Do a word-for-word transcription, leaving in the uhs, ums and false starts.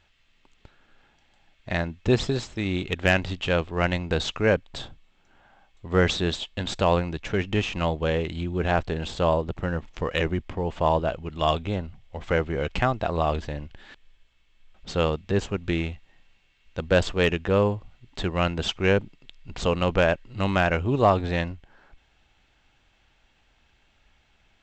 And this is the advantage of running the script versus installing the traditional way. You would have to install the printer for every profile that would log in, or for every account that logs in. So this would be the best way to go to run the script. So no, bat, no matter who logs in,